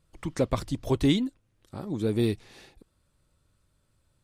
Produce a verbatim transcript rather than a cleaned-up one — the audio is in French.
toute la partie protéines. Hein, vous avez